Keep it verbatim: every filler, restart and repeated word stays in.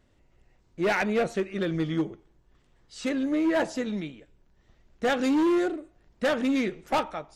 يعني يصل إلى المليون. سلمية سلمية، تغيير تغيير فقط،